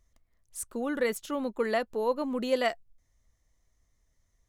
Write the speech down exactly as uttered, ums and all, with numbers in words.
School rest ரூமுக்குள்ள போக முடியல.